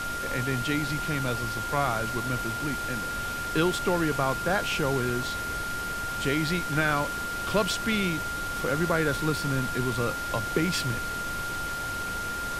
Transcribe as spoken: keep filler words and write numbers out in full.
And then Jay-Z came as a surprise with Memphis Bleek. And the ill story about that show is Jay-Z, now Club Speed, for everybody that's listening, it was a, a basement.